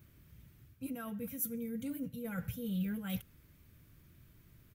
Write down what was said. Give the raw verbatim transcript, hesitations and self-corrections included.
You know, because when you're doing E R P, you're like,